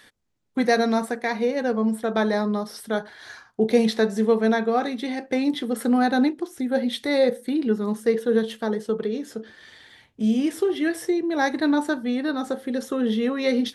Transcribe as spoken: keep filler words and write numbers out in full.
cuidar da nossa carreira, vamos trabalhar o nosso tra- o que a gente está desenvolvendo agora, e de repente você não era nem possível a gente ter filhos, eu não sei se eu já te falei sobre isso, e surgiu esse milagre na nossa vida, nossa filha surgiu e a gente